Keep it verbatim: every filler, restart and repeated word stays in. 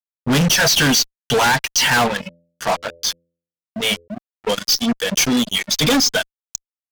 Winchester's Black Talon product name was eventually used against them.